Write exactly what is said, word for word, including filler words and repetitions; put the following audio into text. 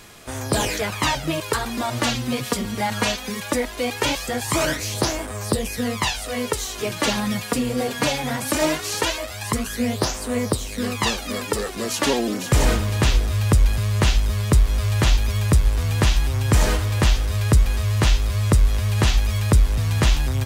Gotcha had me, I'm on a mission. That mercury's dripping, it's a switch. Switch, switch, switch. You're gonna feel it when I switch. Switch, switch, switch, switch. Let's go.